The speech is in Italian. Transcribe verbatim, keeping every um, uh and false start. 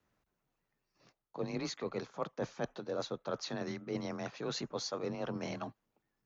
con il rischio che il forte effetto della sottrazione dei beni ai mafiosi possa venir meno.